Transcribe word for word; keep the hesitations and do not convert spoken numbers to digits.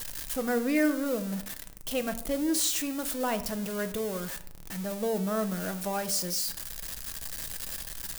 From a rear room came a thin stream of light under a door, and a low murmur of voices.